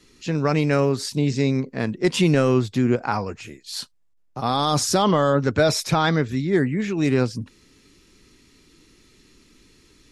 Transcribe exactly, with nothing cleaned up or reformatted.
runny nose, sneezing, and itchy nose due to allergies. Ah, summer, the best time of the year. Usually it doesn't